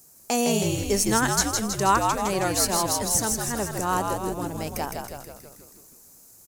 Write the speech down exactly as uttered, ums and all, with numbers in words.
aim is not to indoctrinate ourselves in some kind of God that we want to make up.